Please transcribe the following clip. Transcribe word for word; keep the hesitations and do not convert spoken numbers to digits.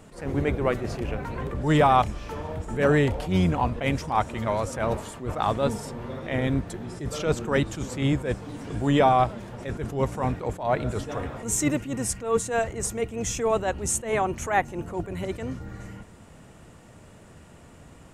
And we make the right decision. We are very keen on benchmarking ourselves with others, and it's just great to see that we are at the forefront of our industry. The C D P disclosure is making sure that we stay on track in Copenhagen.